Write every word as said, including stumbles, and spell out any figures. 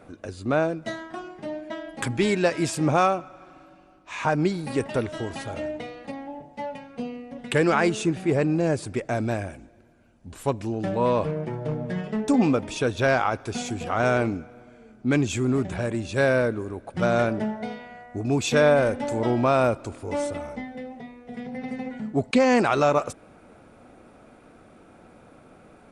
الأزمان قبيلة اسمها حمية الفرسان، كانوا عايشين فيها الناس بأمان بفضل الله، ثم بشجاعة الشجعان من جنودها رجال وركبان ومشاة ورماة وفرسان. وكان على رأس